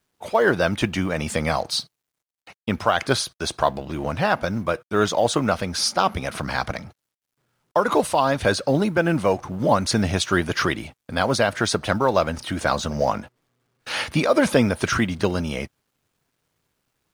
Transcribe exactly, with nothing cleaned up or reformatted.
require them to do anything else. In practice, this probably won't happen, but there is also nothing stopping it from happening. Article five has only been invoked once in the history of the treaty, and that was after September eleventh, two thousand one. The other thing that the treaty delineates